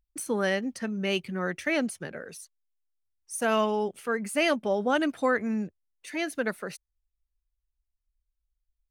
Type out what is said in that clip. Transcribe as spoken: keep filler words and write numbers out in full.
insulin to make neurotransmitters. So, for example, one important transmitter for